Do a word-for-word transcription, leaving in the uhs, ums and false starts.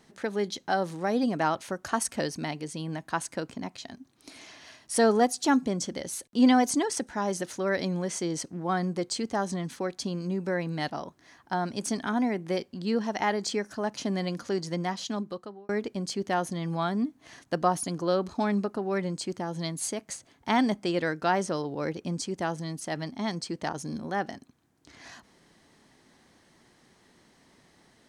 privilege of writing about for Costco's magazine, The Costco Connection. So let's jump into this. You know, it's no surprise that Flora Ulysses won the two thousand fourteen Newbery Medal. Um, it's an honor that you have added to your collection that includes the National Book Award in two thousand one, the Boston Globe Horn Book Award in two thousand six, and the Theodore Geisel Award in two thousand seven and two thousand eleven.